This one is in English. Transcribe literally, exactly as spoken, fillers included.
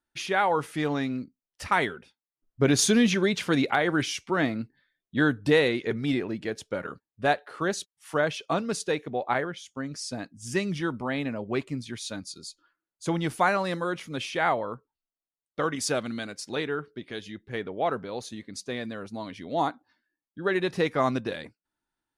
shower feeling tired. But as soon as you reach for the Irish Spring, your day immediately gets better. That crisp, fresh, unmistakable Irish Spring scent zings your brain and awakens your senses. So when you finally emerge from the shower, thirty-seven minutes later, because you pay the water bill so you can stay in there as long as you want, you're ready to take on the day.